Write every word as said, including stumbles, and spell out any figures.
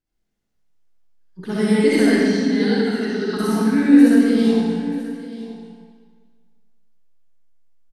Donc la réalité, ça va être difficile, mais là, ça va être de façon plus intelligente.